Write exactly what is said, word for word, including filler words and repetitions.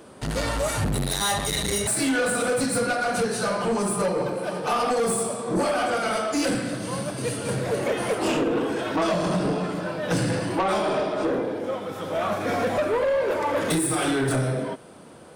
Serious, the things of Black and Church have closed down. Almost one after another. It's not your time.